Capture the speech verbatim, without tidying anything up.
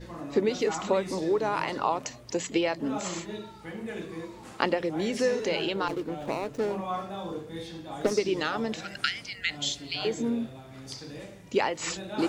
Für mich ist Volkenroda ein Ort des Werdens. An der Remise der ehemaligen Pforte können wir die Namen von all den Menschen lesen, die als